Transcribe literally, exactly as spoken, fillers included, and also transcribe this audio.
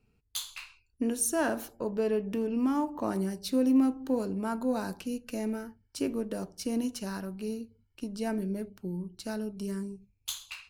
Nusaf obedo dul ma okonyo acholi mapol ma gua ki i kema ci gudok cen ï carogi ki jami me pur calo dyangi.